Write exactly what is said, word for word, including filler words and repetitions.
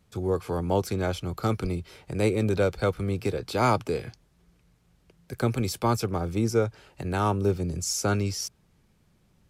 to work for a multinational company, and they ended up helping me get a job there. The company sponsored my visa, and now I'm living in sunny